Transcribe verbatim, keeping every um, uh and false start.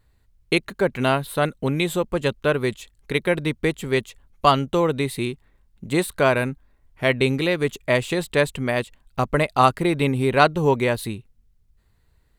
ਇੱਕ ਘਟਨਾ ਸੰਨ ਉੱਨੀ ਸੌ ਪਝੱਤਰ ਵਿੱਚ ਕ੍ਰਿਕਟ ਦੀ ਪਿੱਚ ਵਿੱਚ ਭੰਨ ਤੋੜ ਦੀ ਸੀ, ਜਿਸ ਕਾਰਨ ਹੈਡਿੰਗਲੇ ਵਿੱਚ ਐਸ਼ੇਜ਼ ਟੈਸਟ ਮੈਚ ਆਪਣੇ ਆਖਰੀ ਦਿਨ ਹੀ ਰੱਦ ਹੋ ਗਿਆ ਸੀ।